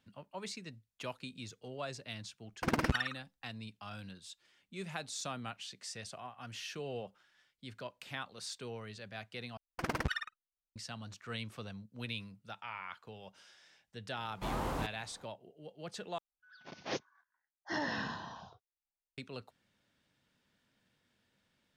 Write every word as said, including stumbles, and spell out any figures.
Obviously, the jockey is always answerable to the trainer and the owners. You've had so much success. I'm sure you've got countless stories about getting on someone's dream for them winning the Arc or the Derby or at Ascot. What's it like? People are